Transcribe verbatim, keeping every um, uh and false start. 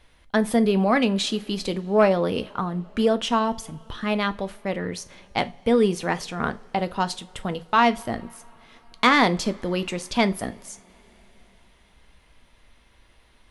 On Sunday morning, she feasted royally on veal chops and pineapple fritters at Billy's restaurant at a cost of twenty-five cents, and tipped the waitress ten cents.